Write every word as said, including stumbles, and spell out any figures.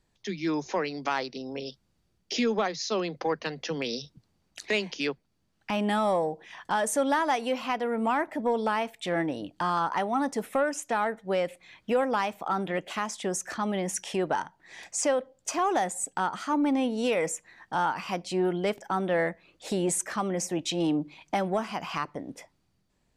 to you for inviting me. Cuba is so important to me. Thank you. I know. Uh, so Lala, you had a remarkable life journey. Uh, I wanted to first start with your life under Castro's communist Cuba. So tell us, uh, how many years uh, had you lived under his communist regime, and what had happened?